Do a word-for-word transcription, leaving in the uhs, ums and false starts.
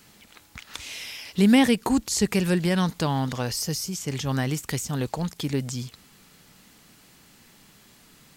Les mères écoutent ce qu'elles veulent bien entendre. Ceci, c'est le journaliste Christian Lecomte qui le dit.